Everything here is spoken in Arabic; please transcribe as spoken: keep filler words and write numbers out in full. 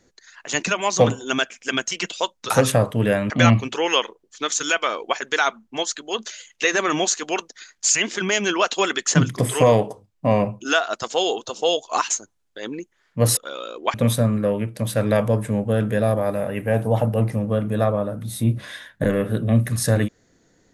عشان كده معظم طب لما لما تيجي تحط تخش على طول يعني. بيلعب امم كنترولر وفي نفس اللعبه واحد بيلعب ماوس كيبورد، تلاقي دايما الماوس كيبورد تسعين في المية من الوقت هو اللي بيكسب الكنترولر. تفوق اه. لا، تفوق وتفوق احسن. فاهمني؟ بس أه واحد. انت مثلا لو جبت مثلا لاعب ببجي موبايل بيلعب على ايباد، وواحد ببجي موبايل بيلعب على بي سي، آه، ممكن سهل